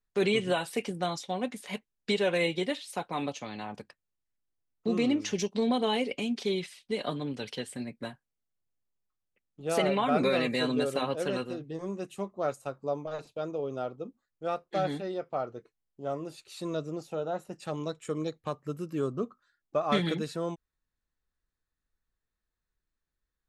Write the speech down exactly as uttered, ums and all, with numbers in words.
Böyle Hı hı. yediden sekizden sonra biz hep bir araya gelir saklambaç oynardık. Bu benim Hmm. çocukluğuma dair en keyifli anımdır kesinlikle. Senin Ya var mı ben de böyle bir anın mesela hatırlıyorum. Evet, hatırladığın? e, benim de çok var saklambaç, ben de oynardım. Ve Hı hatta hı. şey yapardık. Yanlış kişinin adını söylerse çamlak çömlek patladı diyorduk. Ve Hı hı. arkadaşımın